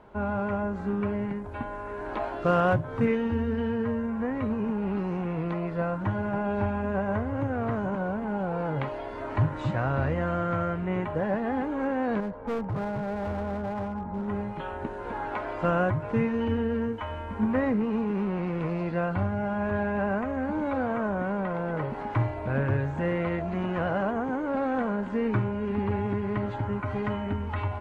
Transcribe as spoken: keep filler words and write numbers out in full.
कातिल नहीं रहा शायान दस्त बाज़ कातिल नहीं रहा अर्ज़े नियाज़ इश्क़ के